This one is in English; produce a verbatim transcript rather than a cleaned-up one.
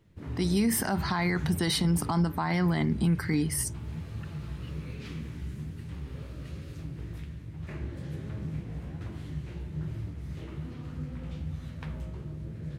The use of higher positions on the violin increased.